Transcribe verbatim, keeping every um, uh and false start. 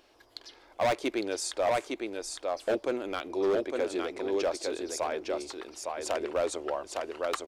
I like keeping this stuff. I like keeping this stuff open and not glue it because you can adjust it inside the inside the reservoir. Inside the reservoir.